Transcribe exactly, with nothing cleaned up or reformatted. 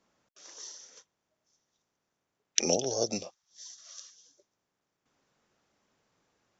ну ладно